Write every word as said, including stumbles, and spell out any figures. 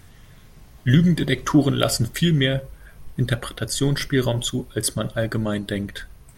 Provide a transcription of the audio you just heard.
Lügendetektoren lassen viel mehr Interpretationsspielraum zu, als man allgemein denkt.